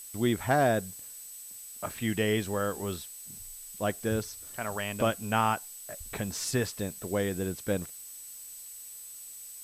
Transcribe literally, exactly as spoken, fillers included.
we've had a few days where it was like this. Kind of random. But not consistent the way that it's been